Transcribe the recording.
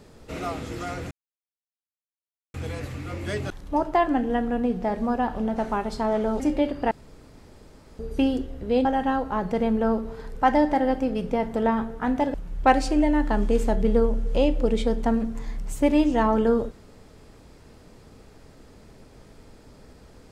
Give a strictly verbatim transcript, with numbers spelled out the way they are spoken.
మోర్తాడ్ మండలంలోని ధర్మోరా ఉన్నత పాఠశాలలో ప్రెసిడెంట్ పి వేణుగోపాలరావు ఆధ్వర్యంలో పదవ తరగతి విద్యార్థుల అంతర్గత పరిశీలన కమిటీ సభ్యులు ఏ పురుషోత్తం, సిరిల్ రావులు